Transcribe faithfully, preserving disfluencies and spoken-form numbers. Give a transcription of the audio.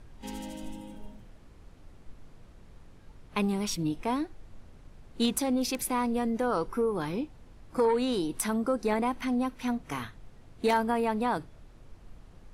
안녕하십니까? 이천이십사 학년도 구월 고이 전국연합학력평가 영어 영역